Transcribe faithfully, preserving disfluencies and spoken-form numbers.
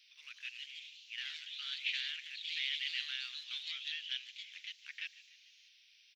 Well, I couldn't get out in the sunshine. I couldn't stand any loud noises, and I couldn't, I couldn't